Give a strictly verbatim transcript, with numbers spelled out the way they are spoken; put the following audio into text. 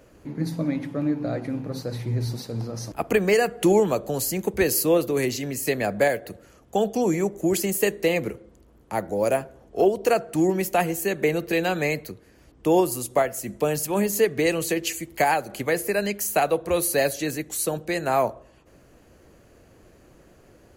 E principalmente para a unidade no processo de ressocialização. A primeira turma, com cinco pessoas do regime semiaberto, concluiu o curso em setembro. Agora, outra turma está recebendo treinamento. Todos os participantes vão receber um certificado que vai ser anexado ao processo de execução penal.